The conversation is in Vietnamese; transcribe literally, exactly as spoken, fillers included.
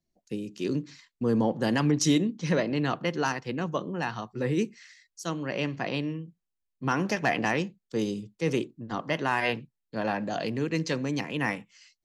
thì kiểu mười một giờ năm mươi chín các bạn nên nộp deadline thì nó vẫn là hợp lý. Xong rồi em phải mắng các bạn đấy vì cái việc nộp deadline gọi là đợi nước đến chân mới nhảy này.